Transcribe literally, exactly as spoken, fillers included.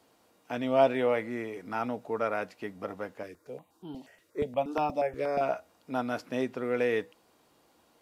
ಅನಿವಾರ್ಯವಾಗಿ ನಾನು ಕೂಡ ರಾಜಕೀಯಕ್ಕೆ ಬರಬೇಕಾಯಿತು. ಈಗ ಬಂದಾದಾಗ ನನ್ನ ಸ್ನೇಹಿತರುಗಳೇ